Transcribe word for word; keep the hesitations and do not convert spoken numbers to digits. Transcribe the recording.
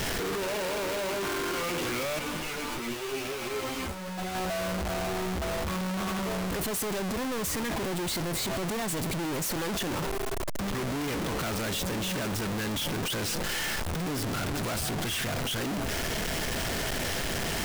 Profesor Bruno Synek urodził się we wsi Podjazy w gminie Sulęczyno. Próbuję pokazać ten świat zewnętrzny przez pryzmat własnych doświadczeń.